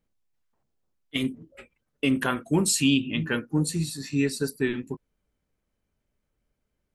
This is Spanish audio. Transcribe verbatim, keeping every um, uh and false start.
En, en Cancún sí, en Cancún sí, sí sí es este un